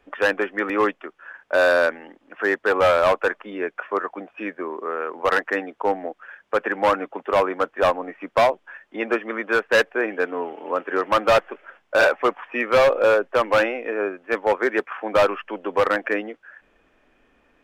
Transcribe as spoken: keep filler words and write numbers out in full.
que já em dois mil e oito uh, foi pela autarquia que foi reconhecido uh, o Barranquenho como Património Cultural e Material Municipal, e em dois mil e dezassete, ainda no anterior mandato, uh, foi possível uh, também uh, desenvolver e aprofundar o estudo do Barranquenho,